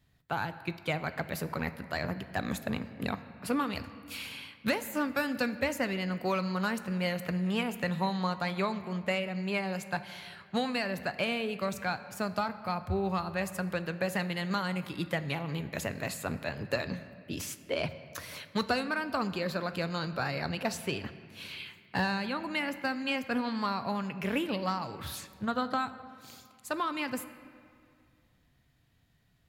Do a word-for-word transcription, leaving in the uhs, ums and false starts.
tai kytkee vaikka pesukonetta tai jotakin tämmöistä, niin joo, samaa mieltä. Vessanpöntön peseminen on kuulemma naisten mielestä miesten hommaa tai jonkun teidän mielestä. Mun mielestä ei, koska se on tarkkaa puuhaa vessanpöntön peseminen. Mä ainakin itse mieluummin pesen vessanpöntön. Piste. Mutta ymmärrän tonkin, jos jollakin on noin päin ja mikäs siinä. Ää, jonkun mielestä miesten hommaa on grillaus. No tota, samaa mieltä...